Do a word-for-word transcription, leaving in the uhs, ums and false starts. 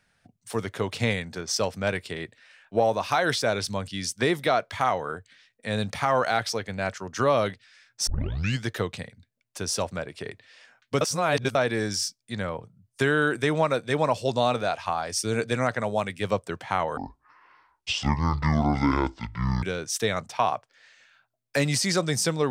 for the cocaine to self-medicate. While the higher status monkeys, they've got power, and then power acts like a natural drug, so they need the cocaine to self-medicate. But that's not that is, you know, they're they want to they want to hold on to that high, so they're, they're not going to want to give up their power. So they're going to do whatever they have to do to stay on top. And you see something similar